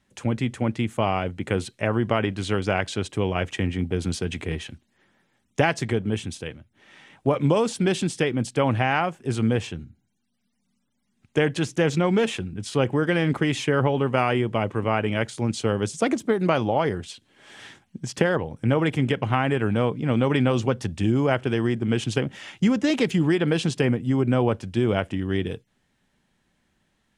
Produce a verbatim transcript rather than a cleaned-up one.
twenty twenty-five because everybody deserves access to a life-changing business education. That's a good mission statement. What most mission statements don't have is a mission. They're just, there's no mission. It's like, we're going to increase shareholder value by providing excellent service. It's like it's written by lawyers. It's terrible. And nobody can get behind it or know, you know, nobody knows what to do after they read the mission statement. You would think if you read a mission statement, you would know what to do after you read it.